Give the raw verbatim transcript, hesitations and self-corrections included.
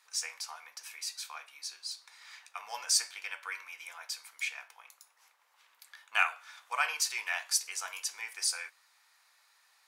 at the same time into three sixty-five users, and one that's simply going to bring me the item from SharePoint. Now, what I need to do next is I need to move this over